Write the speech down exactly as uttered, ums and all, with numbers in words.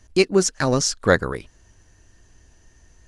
It was Alice Greggory.